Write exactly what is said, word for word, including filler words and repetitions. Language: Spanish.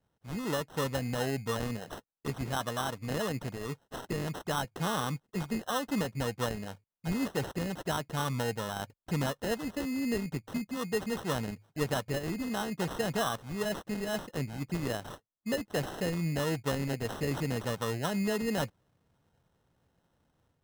You look for the no-brainers. If you have a lot of mailing to do, Stamps dot com is the ultimate no-brainer. Use the Stamps dot com mobile app to mail everything you need to keep your business running with up to eighty-nine percent off U S P S and U P S. Make the same no-brainer decision as over one million